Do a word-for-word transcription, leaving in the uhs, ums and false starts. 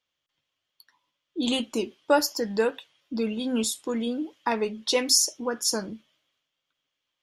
Il était post-doc de Linus Pauling avec James Watson.